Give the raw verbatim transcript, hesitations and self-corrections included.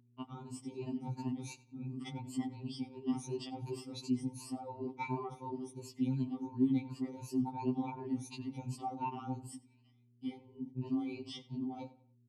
Honesty and the punishment transcending human message of the first season. So powerful was this feeling of rooting for this incredible artist against all odds. In middle age, in what